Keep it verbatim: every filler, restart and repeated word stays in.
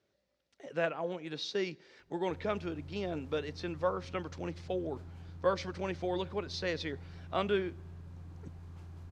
that I want you to see. We're going to come to it again, but it's in verse number twenty-four. Verse number twenty-four, look what it says here. Unto